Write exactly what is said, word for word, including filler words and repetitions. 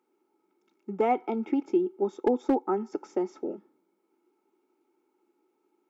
That entreaty was also unsuccessful.